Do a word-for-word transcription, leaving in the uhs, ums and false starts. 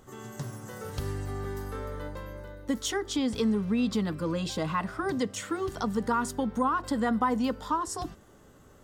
The churches in the region of Galatia had heard the truth of the gospel brought to them by the apostle